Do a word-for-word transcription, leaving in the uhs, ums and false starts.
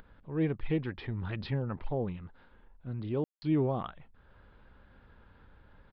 Read a page or two, my dear Napoleon, and you'll see why.